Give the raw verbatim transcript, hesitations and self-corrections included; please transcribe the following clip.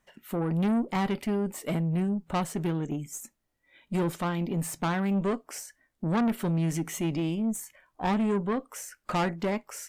for new attitudes and new possibilities. You'll find inspiring books, wonderful music C Ds, audiobooks, card decks,